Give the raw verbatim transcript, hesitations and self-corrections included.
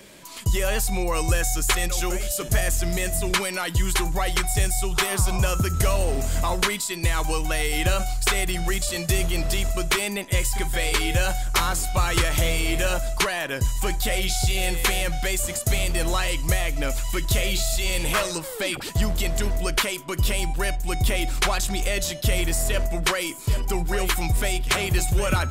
Yeah, it's more or less essential, surpassing mental when I use the right utensil. There's another goal, I'll reach it now or later. Steady reaching, digging deeper than an excavator. I inspire hater, gratification. Fan base expanding like magnification. Hella fake, you can duplicate but can't replicate. Watch me educate and separate the real from fake. Hate is what I